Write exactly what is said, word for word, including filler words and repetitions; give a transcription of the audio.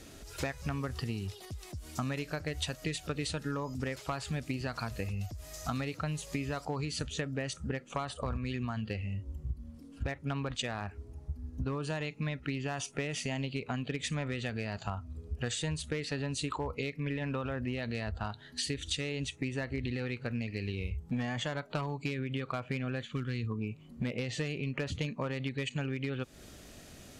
Fact number three, America के छत्तीस प्रतिशत लोग ब्रेकफास्ट में पिज़्ज़ा खाते हैं। अमेरिकन्स पिज़्ज़ा को ही सबसे बेस्ट ब्रेकफास्ट और मील मानते हैं। फैक्ट नंबर चार, दो हज़ार एक में पिज़्ज़ा स्पेस यानी कि अंतरिक्ष में भेजा गया था। रशियन स्पेस एजेंसी को एक मिलियन डॉलर दिया गया था सिर्फ छः इंच पिज़्ज़ा की डिलीवरी करने के लिए। मैं आशा रखता हूँ कि ये वीडियो काफ़ी नॉलेजफुल रही होगी। मैं ऐसे ही इंटरेस्टिंग और एजुकेशनल वीडियोज़